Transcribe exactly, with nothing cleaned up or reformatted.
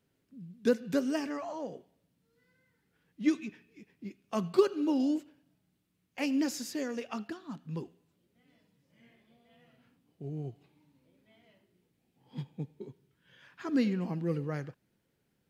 the, the letter O. You, you, a good move ain't necessarily a God move. Oh. How many of you know I'm really right about?